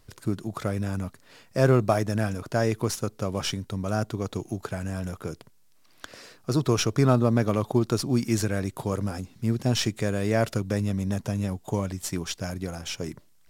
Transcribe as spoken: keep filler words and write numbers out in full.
küld Ukrajnának. Erről Biden elnök tájékoztatta a Washingtonba látogató ukrán elnököt. Az utolsó pillanatban megalakult az új izraeli kormány, miután sikerrel jártak Benjamin Netanyahu koalíciós tárgyalásai.